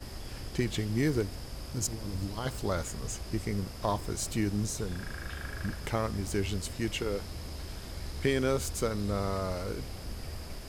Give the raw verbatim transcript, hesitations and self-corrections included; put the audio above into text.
Teaching music is a lot of life lessons he can offer students and current musicians, future pianists, and uh,